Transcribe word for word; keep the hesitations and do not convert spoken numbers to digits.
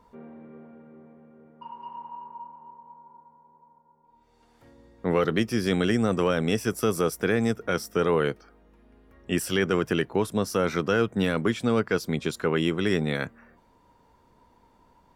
В орбите Земли на два месяца застрянет астероид. Исследователи космоса ожидают необычного космического явления.